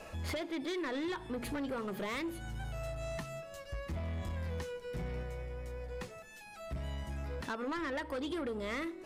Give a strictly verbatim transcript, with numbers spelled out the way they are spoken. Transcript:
சேர்த்துட்டு நல்லா மிக்ஸ் பண்ணிக்குவாங்க ஃப்ரெண்ட்ஸ். அப்புறமா நல்லா கொதிக்க விடுங்க.